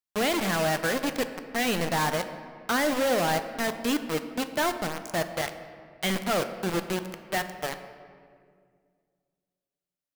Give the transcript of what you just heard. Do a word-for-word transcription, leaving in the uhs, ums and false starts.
When, however, he took to praying about it, I realized how deeply he felt on the subject and hoped he would be successful.